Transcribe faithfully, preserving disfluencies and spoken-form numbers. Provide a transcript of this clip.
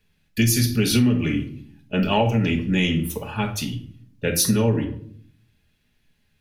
This is presumably an alternate name for Hatti, that's Snorri.